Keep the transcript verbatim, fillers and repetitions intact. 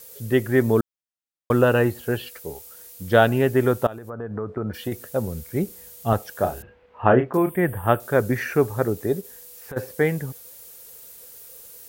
Degree মোল্লারাই শ্রেষ্ঠ, জানিয়ে দিল তালেবানের নতুন শিক্ষামন্ত্রী আজকাল। হাইকোর্টে ধাক্কা বিশ্বভারতীর, সাসপেন্ড